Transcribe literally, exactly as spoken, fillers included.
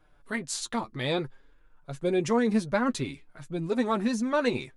Great Scott, man! I've been enjoying his bounty. I've been living on his money.